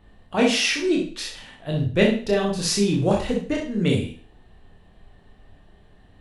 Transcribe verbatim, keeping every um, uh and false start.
I shrieked and bent down to see what had bitten me.